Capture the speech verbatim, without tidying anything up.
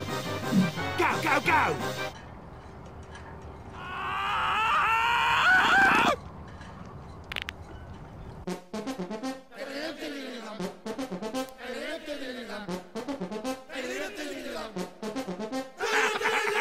Go, go, go!